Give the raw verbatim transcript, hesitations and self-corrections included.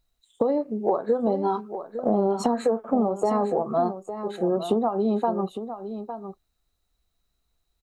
所以我认为呢，嗯，像是父母在我们就是寻找另一半的寻找另一半的